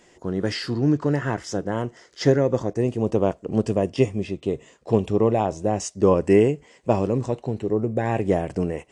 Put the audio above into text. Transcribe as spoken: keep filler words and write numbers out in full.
کنی و شروع میکنه حرف زدن. چرا؟ به خاطر اینکه متوجه میشه که کنترل از دست داده و حالا میخواد کنترل رو برگردونه